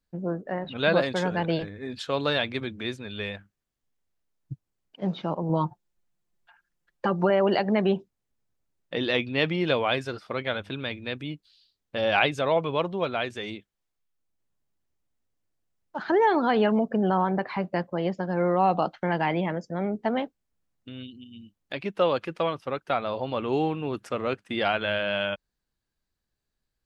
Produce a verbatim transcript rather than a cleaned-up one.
لا اشوفه لا، ان واتفرج شاء عليه. ان شاء الله يعجبك باذن الله. ان شاء الله. طب و- والاجنبي؟ الاجنبي لو عايزه تتفرجي على فيلم اجنبي، آه، عايزه رعب برضو ولا عايزه ايه؟ خلينا نغير، ممكن لو عندك حاجة كويسة غير الرعب اتفرج عليها مثلا، تمام. م- م. اكيد طبعا، اكيد طبعا اتفرجت على هوم الون، واتفرجتي على